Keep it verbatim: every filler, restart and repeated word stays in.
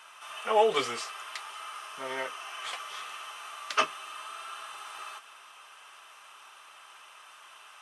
How old is this? ninety-eight.